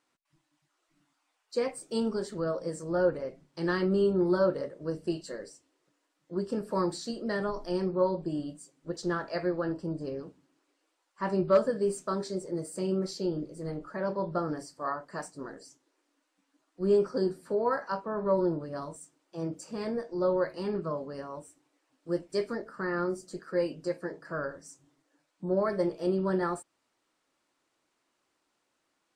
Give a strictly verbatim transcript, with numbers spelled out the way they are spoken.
Jet's English wheel is loaded, and I mean loaded, with features. We can form sheet metal and roll beads, which not everyone can do. Having both of these functions in the same machine is an incredible bonus for our customers. We include four upper rolling wheels and ten lower anvil wheels with different crowns to create different curves, more than anyone else.